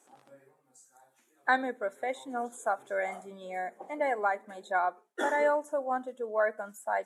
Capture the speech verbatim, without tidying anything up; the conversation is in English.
I'm a professional software engineer and I like my job, but I also wanted to work on side